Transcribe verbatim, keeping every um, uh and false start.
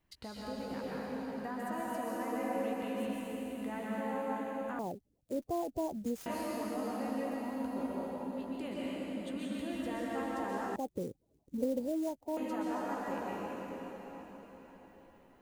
ᱮᱴᱟᱜ ᱮᱴᱟᱜ ᱫᱤᱥᱚᱢ ᱠᱟᱛᱮ ᱞᱟᱹᱲᱦᱟᱹᱭ ᱟᱠᱚ ᱪᱟᱵᱟ ᱠᱟᱛᱮ